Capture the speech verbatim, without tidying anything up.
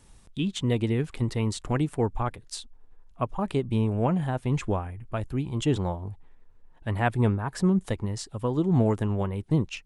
Each negative contains twenty-four pockets, a pocket being one half inch wide by three inches long, and having a maximum thickness of a little more than one eighth inch.